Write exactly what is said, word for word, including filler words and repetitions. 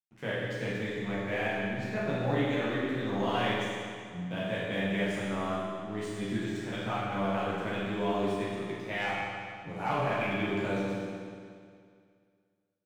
track extension, anything like that, and just kind of the more you kind of read between the lines that that Ben Gassling on recently too, just kind of talking about how they're trying to do all these things with the cap without having to do with Cousins